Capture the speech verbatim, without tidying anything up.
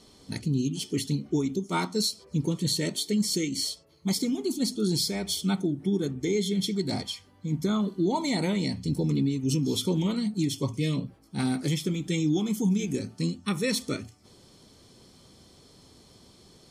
Aracnídeos, pois tem oito patas, enquanto insetos têm seis. Mas tem muita influência dos insetos na cultura desde a antiguidade. Então, o Homem-Aranha tem como inimigos o mosca humana e o escorpião. A, a gente também tem o Homem-Formiga, tem a Vespa.